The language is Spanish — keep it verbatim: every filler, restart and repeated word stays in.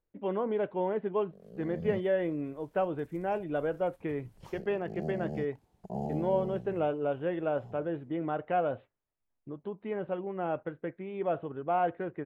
Tipo, ¿no? Mira, con ese gol se metían ya en octavos de final y la verdad que qué pena, qué pena que, que no, no estén la- las reglas tal vez bien marcadas. ¿No? ¿Tú tienes alguna perspectiva sobre el V A R? ¿Crees que